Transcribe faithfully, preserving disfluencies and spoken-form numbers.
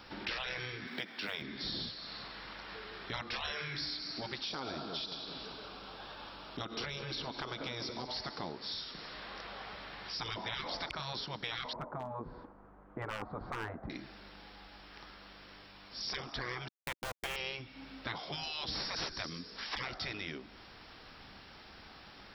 triumph victories. Your triumphs will be challenged. Your dreams will come against obstacles. Some of the obstacles will be obstacles in our society. Sometimes it will be the whole system fighting you.